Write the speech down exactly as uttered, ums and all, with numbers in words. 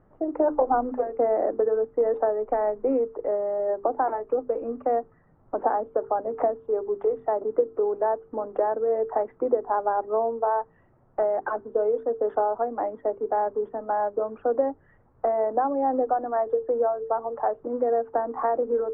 اینکه خب همونطور که به درستی اشاره کردید با توجه به اینکه متاسفانه کسری بودجه شدید دولت منجر به تشدید تورم و افزایش فشارهای معیشتی بر دوش مردم شده، نمایندگان مجلس یازدهم تصمیم گرفتن طرحی رو